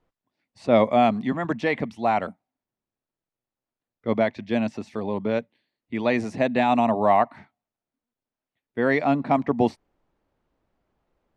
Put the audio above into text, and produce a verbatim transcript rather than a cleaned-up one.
So um, you remember Jacob's ladder. Go back to Genesis for a little bit. He lays his head down on a rock. Very uncomfortable